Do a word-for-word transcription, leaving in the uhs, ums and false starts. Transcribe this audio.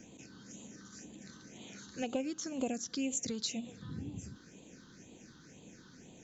Наговицын городские встречи.